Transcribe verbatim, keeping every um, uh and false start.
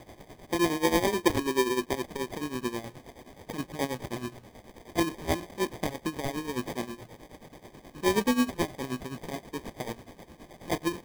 and the world dominated by social media, comparison, and constant self-evaluation. Building confidence and self-respect as the